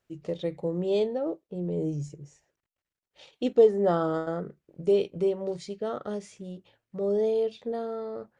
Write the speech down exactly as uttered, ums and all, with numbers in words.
Y te recomiendo y me dices. Y pues nada, de, de música así moderna.